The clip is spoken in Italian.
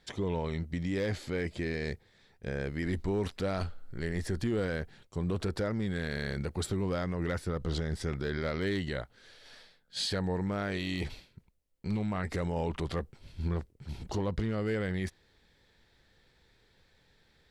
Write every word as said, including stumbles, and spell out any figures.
in P D F che eh, vi riporta le iniziative condotte a termine da questo governo grazie alla presenza della Lega. Siamo ormai, non manca molto, tra, con la primavera inizia